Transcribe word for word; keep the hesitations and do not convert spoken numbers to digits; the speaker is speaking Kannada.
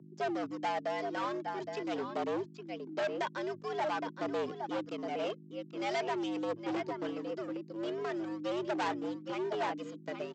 ಜಬಹುದಾದ ಲಾನ್ ಕುರ್ಚಿಗಳಿದ್ದರೆ ದೊಡ್ಡ ಅನುಕೂಲವಾಗುತ್ತದೆ. ಏಕೆಂದರೆ ನೆಲದ ಮೇಲೆ ಕುಳಿತುಕೊಳ್ಳುವುದು ನಿಮ್ಮನ್ನು ವೇಗವಾಗಿ ಥಂಡಿಯಾಗಿಸುತ್ತದೆ.